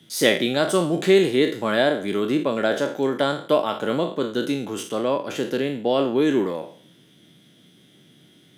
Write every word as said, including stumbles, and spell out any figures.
सेटिंगाचो मुखेल हेत म्हळ्यार विरोधी पंगडाच्या कोर्टांत तो आक्रमक पद्दतीन घुसतलो अशे तरेन बॉल वयर उडोवप.